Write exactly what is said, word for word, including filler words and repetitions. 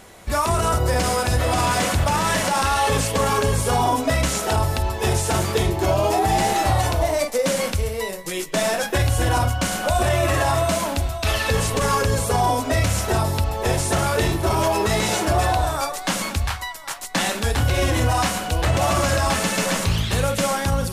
Gonna build it right by the house. World is all mixed up. There's something going on. We better fix it up, clean it up. This world is all mixed up. There's something going on. And with any luck, we'll blow it up. Little joy on his